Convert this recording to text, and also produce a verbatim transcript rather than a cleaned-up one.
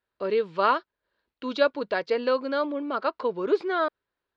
अरे व्वा! तुज्या पुताचें लग्न म्हूण म्हाका खबरूच ना!